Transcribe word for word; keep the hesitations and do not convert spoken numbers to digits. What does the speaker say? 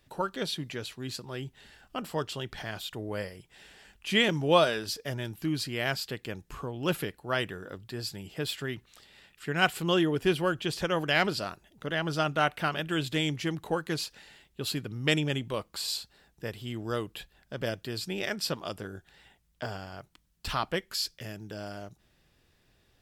Korkis, who just recently, unfortunately, passed away. Jim was an enthusiastic and prolific writer of Disney history. If you're not familiar with his work, just head over to Amazon. Go to amazon dot com, enter his name, Jim Korkis. You'll see the many, many books that he wrote about Disney and some other uh, topics and uh,